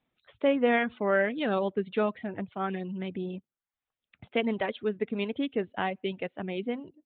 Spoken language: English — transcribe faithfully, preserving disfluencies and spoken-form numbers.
stay there for, you know, all these jokes and, and fun, and maybe stay in touch with the community, because I think it's amazing.